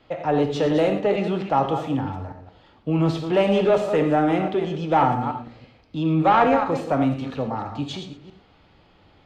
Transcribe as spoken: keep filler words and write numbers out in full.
all'eccellente risultato finale, uno splendido assemblamento di divani in vari accostamenti cromatici